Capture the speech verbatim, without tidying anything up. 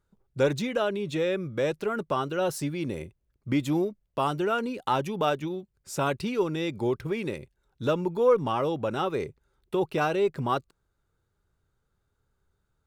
દરજીડાની જેમ, બે ત્રણ પાંદડાં સીવીને, બીજું, પાંદડાની આજુબાજુ, સાંઠીઓને, ગોઠવીને, લંબગોળ માળો બનાવે, તો ક્યારેક માત્ર